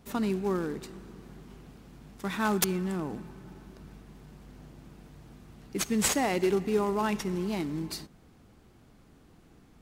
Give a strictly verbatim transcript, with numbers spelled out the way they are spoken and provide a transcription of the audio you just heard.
Funny word for how do you know? It's been said it'll be all right in the end.